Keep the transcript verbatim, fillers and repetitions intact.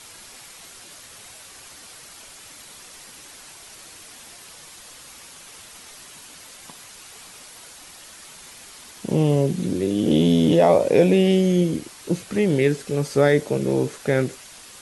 Hum, e a- ele. Os primeiros que lançou aí, quando os cantos.